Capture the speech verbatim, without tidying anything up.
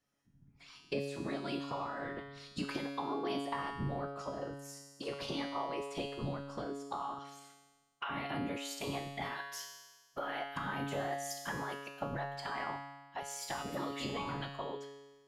It's really hard. You can always add more clothes. You can't always take more clothes off. I understand that, but I just, I'm like a reptile. I stop functioning in the cold.